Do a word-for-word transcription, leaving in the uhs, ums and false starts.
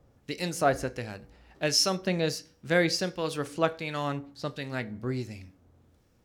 the insights that they had, as something as very simple as reflecting on something like breathing.